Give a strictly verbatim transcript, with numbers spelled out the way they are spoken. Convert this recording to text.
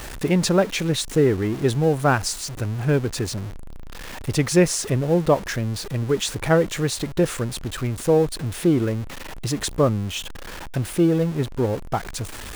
The intellectualist theory is more vast than Herbertism. It exists in all doctrines in which the characteristic difference between thought and feeling is expunged, and feeling is brought back to thought.